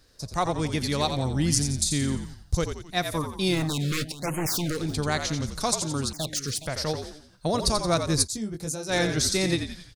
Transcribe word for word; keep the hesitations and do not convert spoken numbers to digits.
That probably gives you a lot more reason to put effort in and make every single interaction with customers extra special. I want to talk about this too, because as I understand it,